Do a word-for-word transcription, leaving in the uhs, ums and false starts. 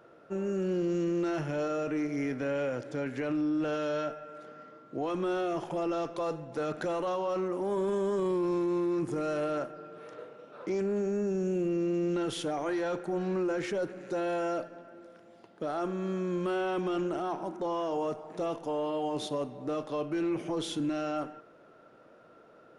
والنهار إذا تجلى وما خلق الذكر والأنثى إن سعيكم لشتى فأما من أعطى واتقى وصدق بالحسنى